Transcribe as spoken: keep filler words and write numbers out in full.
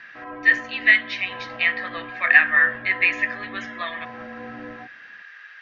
This event changed Antelope forever. It basically was blown